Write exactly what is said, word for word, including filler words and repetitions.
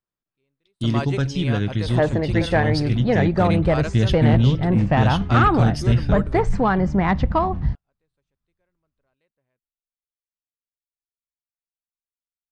Ili ko pa ciblja recluzioso sexualske you know, you go and get a spinach and feta omelet. But this one is magical.